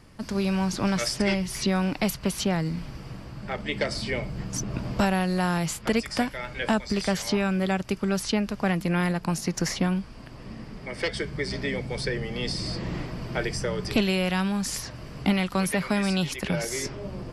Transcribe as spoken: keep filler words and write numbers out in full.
Tuvimos una sesión especial para la estricta aplicación del artículo ciento cuarenta y nueve de la Constitución, que lideramos en el Consejo de Ministros.